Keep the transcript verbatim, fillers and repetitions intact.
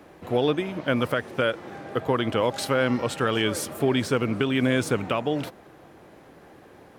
Quality and the fact that, according to Oxfam, Australia's forty-seven billionaires have doubled.